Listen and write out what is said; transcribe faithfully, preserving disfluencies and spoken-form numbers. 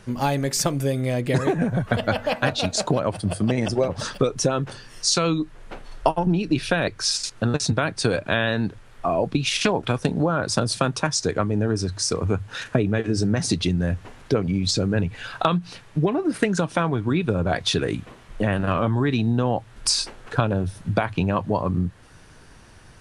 I mix something, uh, Gary. Actually, it's quite often for me as well. But um, so I'll mute the effects and listen back to it, and I'll be shocked. I think, wow, it sounds fantastic. I mean, there is a sort of a, hey, maybe there's a message in there. Don't use so many. Um, one of the things I found with reverb, actually, and I'm really not kind of backing up what I'm